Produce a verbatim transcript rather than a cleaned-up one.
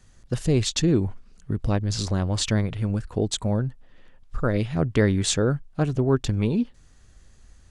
"The face, too," replied Missus Lamwell, staring at him with cold scorn. "Pray, how dare you, sir, utter the word to me?"